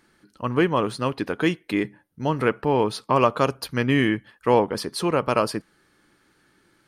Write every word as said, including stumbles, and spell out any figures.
On võimalus nautida kõiki Mon Repos a la carte menüü roogasid, suurepäraseid